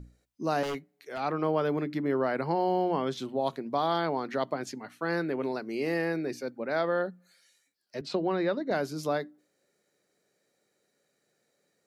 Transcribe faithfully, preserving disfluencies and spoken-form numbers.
Like, I don't know why they wouldn't give me a ride home. I was just walking by. I want to drop by and see my friend. They wouldn't let me in. They said whatever. And so one of the other guys is like,